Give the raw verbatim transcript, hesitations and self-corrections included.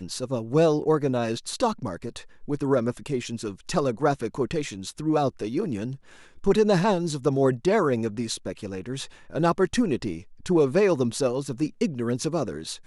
of a well-organized stock market, with the ramifications of telegraphic quotations throughout the Union, put in the hands of the more daring of these speculators an opportunity to avail themselves of the ignorance of others,